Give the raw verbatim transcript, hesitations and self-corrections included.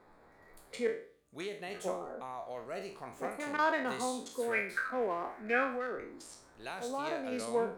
We at NATO are already confronting this. If you're not in a homeschooling co-op, no worries. Last a lot year of these alone, work